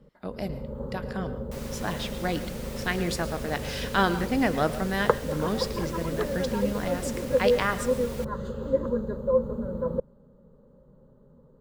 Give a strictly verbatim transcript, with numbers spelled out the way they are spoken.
O N dot com slash write. Sign yourself up for that. Um, the thing I love from that the most is that in that first email I ask, I ask